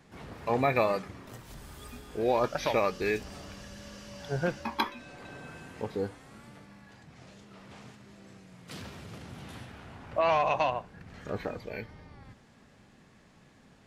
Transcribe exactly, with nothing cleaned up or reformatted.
Oh my god. What a That's shot, all. dude. What's this? Oh! That shot's fine.